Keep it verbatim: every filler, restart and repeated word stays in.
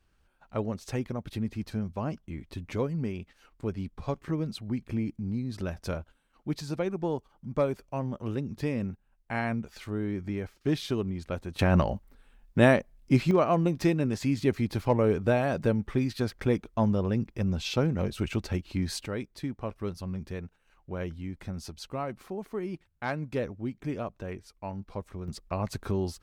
I want to take an opportunity to invite you to join me for the Podfluence Weekly newsletter, which is available both on LinkedIn and through the official newsletter channel. Now, if you are on LinkedIn and it's easier for you to follow there, then please just click on the link in the show notes, which will take you straight to Podfluence on LinkedIn, where you can subscribe for free and get weekly updates on Podfluence articles,